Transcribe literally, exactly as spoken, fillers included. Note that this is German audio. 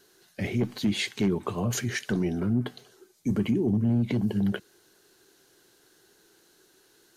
erhebt sich geografisch dominant über die umliegenden